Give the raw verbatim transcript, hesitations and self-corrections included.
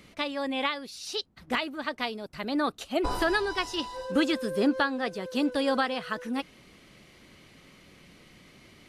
界を狙う死、外部破壊のための剣。その昔武術全般が邪剣と呼ばれ迫害。